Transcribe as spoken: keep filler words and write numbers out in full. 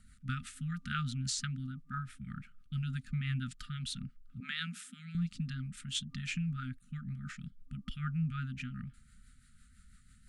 about four thousand assembled at Burford under the command of Thompson, a man formerly condemned for sedition by a court-martial, but pardoned by the general.